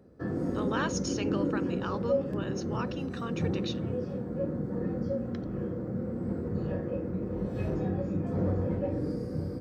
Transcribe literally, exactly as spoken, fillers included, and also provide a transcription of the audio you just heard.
The last single from the album was Walking Contradiction.